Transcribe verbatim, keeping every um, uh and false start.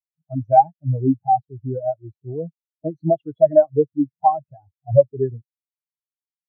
I'm Zach. I'm the lead pastor here at Restore. Thanks so much for checking out this week's podcast. I hope that it